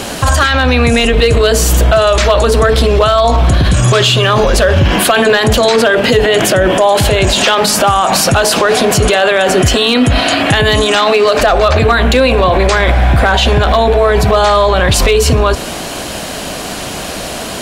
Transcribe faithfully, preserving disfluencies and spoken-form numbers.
Time, I mean, we made a big list of what was working well, which, you know, was our fundamentals, our pivots, our ball fakes, jump stops, us working together as a team. And then, you know, we looked at what we weren't doing well. We weren't crashing the O boards well, and our spacing was